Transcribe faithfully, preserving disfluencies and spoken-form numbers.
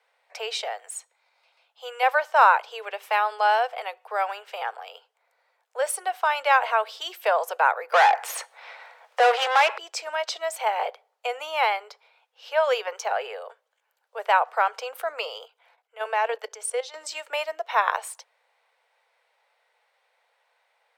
He never thought he would have found love in a growing family. Listen to find out how he feels about regrets. Though he might be too much in his head, in the end, he'll even tell you, without prompting from me, no matter the decisions you've made in the past,